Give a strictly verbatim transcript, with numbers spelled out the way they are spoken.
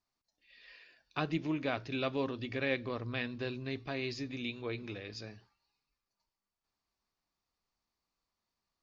Ha divulgato il lavoro di Gregor Mendel nei paesi di lingua inglese.